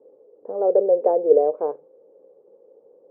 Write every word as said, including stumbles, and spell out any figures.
ทางเราดำเนินการอยู่แล้วค่ะ